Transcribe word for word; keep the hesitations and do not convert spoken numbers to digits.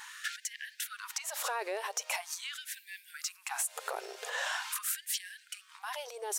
Mit der Antwort auf diese Frage hat die Karriere von meinem heutigen Gast begonnen. Vor fünf Jahren ging Marilinas